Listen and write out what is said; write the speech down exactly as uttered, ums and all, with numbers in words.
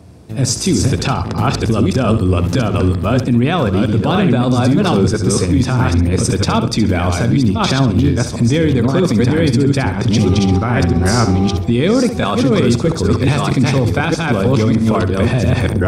S two at the top, but in reality, the bottom valves do close at the same time, as the top two valves have unique challenges and vary their closing times to adapt to changing environments. The aortic valve should close quickly. It has to control fast blood going far ahead.